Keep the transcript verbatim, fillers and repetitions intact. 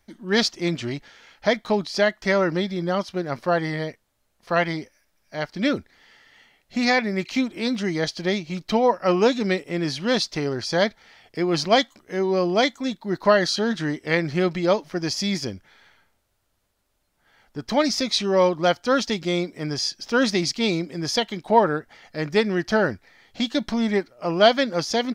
wrist injury. Head coach Zach Taylor made the announcement on Friday, Friday afternoon. He had an acute injury yesterday. He tore a ligament in his wrist, Taylor said. It was like it will likely require surgery, and he'll be out for the season. The twenty-six-year-old left Thursday game in the Thursday's game in the second quarter and didn't return. He completed eleven of seventeen